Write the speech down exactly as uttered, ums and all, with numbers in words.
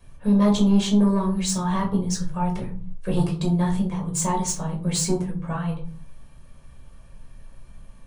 Her imagination no longer saw happiness with Arthur, for he could do nothing that would satisfy or soothe her pride.